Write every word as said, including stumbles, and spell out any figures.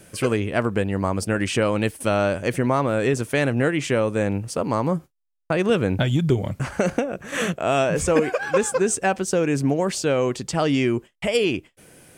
it's really ever been your mama's Nerdy Show. And if uh, if your mama is a fan of Nerdy Show, then what's up, mama? How you living? How you doing? uh, so this this episode is more so to tell you, hey,